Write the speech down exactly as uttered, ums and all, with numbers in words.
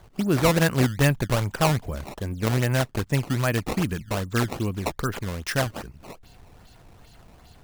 He was evidently bent upon conquest and doing enough to think he might achieve it by virtue of his personal attractions.